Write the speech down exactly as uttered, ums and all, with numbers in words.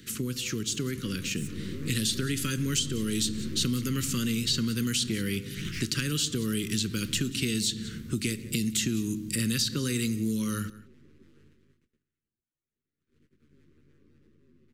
fourth short story collection. It has thirty-five more stories. Some of them are funny, some of them are scary. The title story is about two kids who get into an escalating war